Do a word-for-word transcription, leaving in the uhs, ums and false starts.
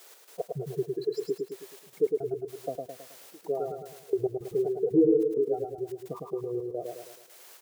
kukaan